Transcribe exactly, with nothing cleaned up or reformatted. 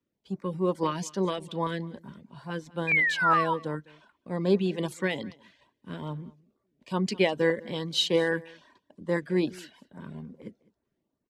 people who have lost a loved one, um, a husband, a child, or, or maybe even a friend, um, come together and share their grief. Um, it,